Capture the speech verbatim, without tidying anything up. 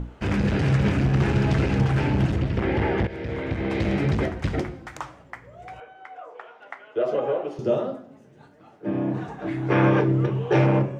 Lass mal hören, bist du da?